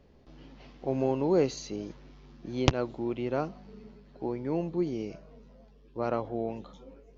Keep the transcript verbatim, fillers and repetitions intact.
umuntu wese yinagurira ku nyumbu ye barahunga